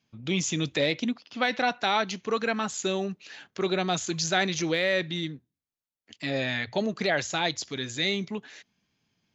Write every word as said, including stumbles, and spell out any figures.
do ensino técnico, que vai tratar de programação, programação, design de web, é, como criar sites, por exemplo.